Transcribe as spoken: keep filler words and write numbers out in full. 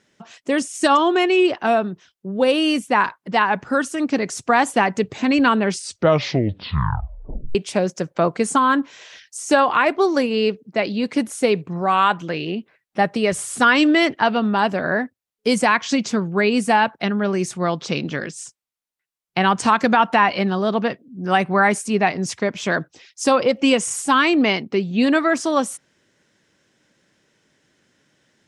There's so many um, ways that, that a person could express that depending on their specialty they chose to focus on. So I believe that you could say broadly that the assignment of a mother is actually to raise up and release world changers. And I'll talk about that in a little bit, like where I see that in scripture. So if the assignment, the universal assignment,